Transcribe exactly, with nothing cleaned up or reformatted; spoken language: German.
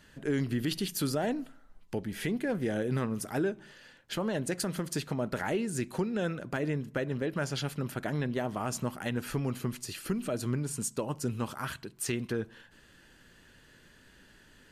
irgendwie wichtig zu sein. Bobby Finke, wir erinnern uns alle, schwamm er in sechsundfünfzig Komma drei Sekunden. Bei den, bei den Weltmeisterschaften im vergangenen Jahr war es noch eine fünfundfünfzig Komma fünf, also mindestens dort sind noch acht Zehntel